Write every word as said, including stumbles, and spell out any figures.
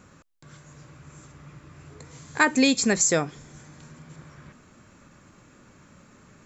отлично все